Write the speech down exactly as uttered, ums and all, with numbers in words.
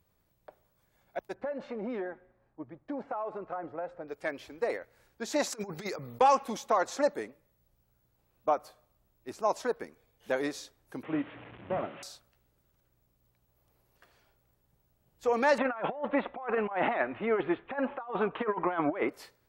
And the tension here would be two thousand times less than the tension there. The system would be about to start slipping, but it's not slipping. There is complete balance. So imagine I hold this part in my hand. Here is this ten thousand kilogram weight.